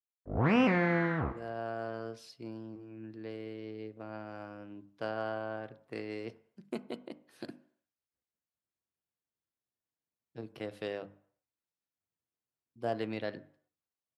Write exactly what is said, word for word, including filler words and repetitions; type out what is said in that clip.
Da sin levantarte. Uy, qué feo. Dale, mira.